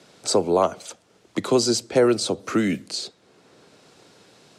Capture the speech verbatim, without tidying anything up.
of life because his parents are prudes.